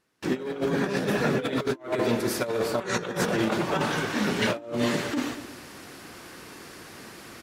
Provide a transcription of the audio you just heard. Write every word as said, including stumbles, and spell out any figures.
You always have really good marketing to sell if something that's free. Um,